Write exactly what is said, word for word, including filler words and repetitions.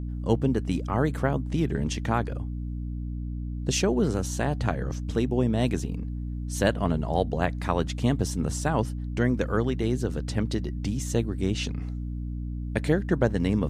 opened at the Ari Crowd Theater in Chicago. The show was a satire of Playboy magazine, set on an all-black college campus in the South during the early days of attempted desegregation. A character by the name of